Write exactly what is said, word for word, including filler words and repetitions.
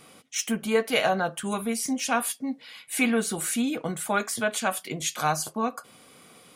Studierte er Naturwissenschaften, Philosophie und Volkswirtschaft in Straßburg.